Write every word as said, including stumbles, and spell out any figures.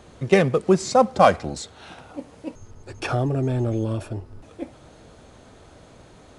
Again, but with subtitles. The cameramen are laughing.